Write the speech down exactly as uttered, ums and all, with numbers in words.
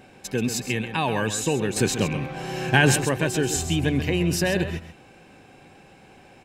in our solar system. As Professor Stephen Kane said,